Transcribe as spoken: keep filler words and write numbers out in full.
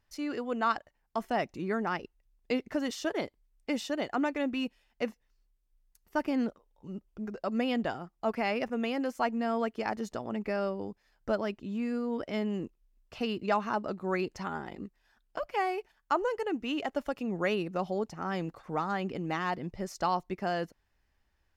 to you, it would not affect your night. Because it, it shouldn't. It shouldn't. I'm not going to be, if fucking Amanda, okay? If Amanda's like, no, like, yeah, I just don't want to go. But, like, you and Kate, y'all have a great time. Okay, I'm not going to be at the fucking rave the whole time crying and mad and pissed off because